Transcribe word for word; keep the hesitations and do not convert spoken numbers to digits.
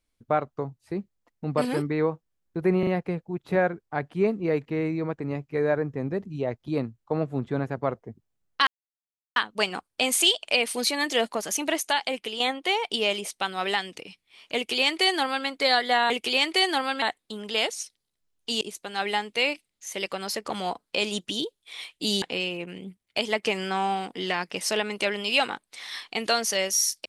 parto, ¿sí? Un parto Ujú. en vivo. Tú tenías que escuchar a quién y a qué idioma tenías que dar a entender y a quién. ¿Cómo funciona esa parte? Ah, bueno, en sí eh, funciona entre dos cosas. Siempre está el cliente y el hispanohablante. El cliente normalmente habla, el cliente normalmente habla inglés y hispanohablante se le conoce como L E P y em, es la que no, la que solamente habla un idioma. Entonces,